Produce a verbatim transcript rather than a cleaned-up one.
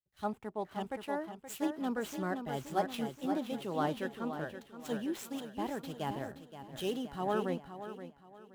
Comfortable temperature? Sleep Number smart beds let you individualize your comfort, so you sleep better together. J D Power Ring.